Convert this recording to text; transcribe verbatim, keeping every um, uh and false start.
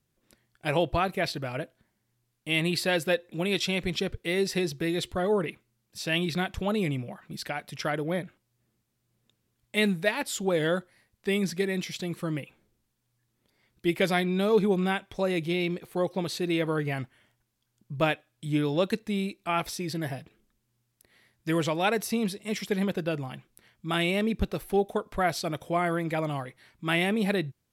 I had a whole podcast about it. And he says that winning a championship is his biggest priority, saying he's not twenty anymore. He's got to try to win. And that's where things get interesting for me. Because I know he will not play a game for Oklahoma City ever again. But you look at the offseason ahead. There was a lot of teams interested in him at the deadline. Miami put the full court press on acquiring Gallinari. Miami had a